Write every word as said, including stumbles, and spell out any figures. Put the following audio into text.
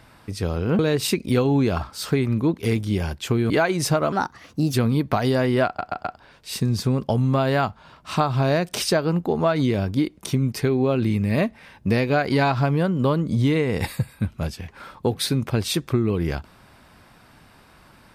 절 클래식 여우야, 서인국 애기야, 조용 야 이 사람 이정희 바야야, 신승은 엄마야, 하하의 키 작은 꼬마 이야기, 김태우와 리네 내가 야 하면 넌 예. 맞아요. 옥순팔씨 블로리아.